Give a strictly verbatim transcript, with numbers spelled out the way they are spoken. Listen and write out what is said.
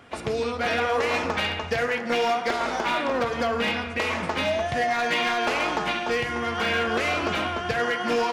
School bell ring, Derek Morgan and Doctor Ring Ding. Sing a ling a ling, sing a bell ring, Derek Morgan.